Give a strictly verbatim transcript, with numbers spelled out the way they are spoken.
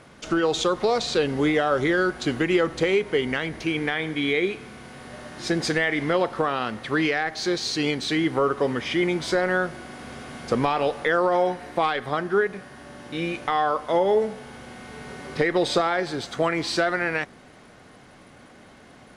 Industrial surplus, and we are here to videotape a nineteen ninety-eight Cincinnati Millicron three axis C N C vertical machining center. It's a model Aero five hundred E R O. Table size is twenty-seven and a half.